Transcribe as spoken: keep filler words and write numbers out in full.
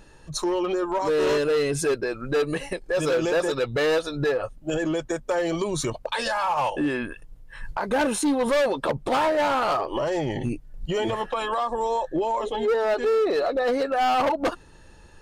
twirling that rock. Man, up. They ain't said that. That man, that's a, that's that, an embarrassing death. Then they let that thing loose and pow. Yeah. I gotta see what's over. Kapow! Man, you ain't never played Rock and Roll Wars? When you yeah, I did. I got hit in the eye.